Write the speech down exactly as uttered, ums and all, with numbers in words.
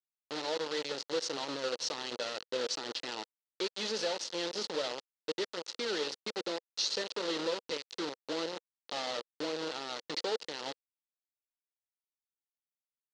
and then all the radios listen on their assigned uh, their assigned channel. It uses L S T Ms as well. The difference here is people don't centrally locate to one uh, one uh, control channel.